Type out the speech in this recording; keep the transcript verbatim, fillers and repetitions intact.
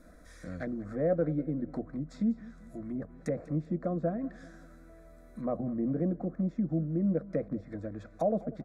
Ja. En hoe verder je in de cognitie, hoe meer technisch je kan zijn. Maar hoe minder in de cognitie, hoe minder technisch je kan zijn. Dus alles wat je